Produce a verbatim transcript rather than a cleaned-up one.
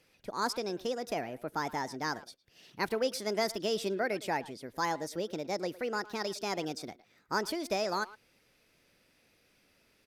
to Austin and Kayla Terry for five thousand dollars. After weeks of investigation, murder charges were filed this week in a deadly Fremont County stabbing incident. On Tuesday, law...